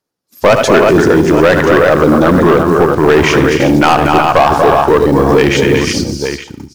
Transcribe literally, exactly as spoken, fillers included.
Flutter is a directory of a number of corporations and not-for-profit organizations.